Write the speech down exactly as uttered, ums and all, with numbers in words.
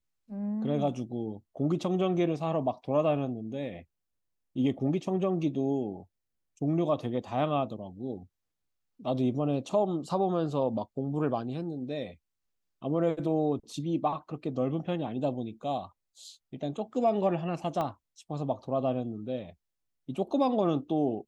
음, 그래가지고 공기청정기를 사러 막 돌아다녔는데 이게 공기청정기도 종류가 되게 다양하더라고. 나도 이번에 처음 사보면서 막 공부를 많이 했는데 아무래도 집이 막 그렇게 넓은 편이 아니다 보니까 일단 조그만 거를 하나 사자 싶어서 막 돌아다녔는데 이 조그만 거는 또